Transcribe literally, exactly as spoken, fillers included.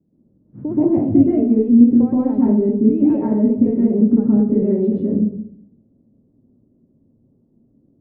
who pleaded guilty to four charges with three others taken into consideration.